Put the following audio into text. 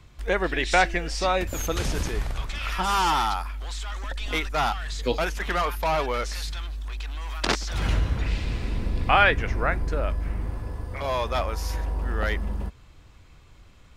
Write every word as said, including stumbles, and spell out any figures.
Everybody back inside the Felicity. Ha! Eat that. Cool. I just took him out with fireworks. I just ranked up. Oh, that was great.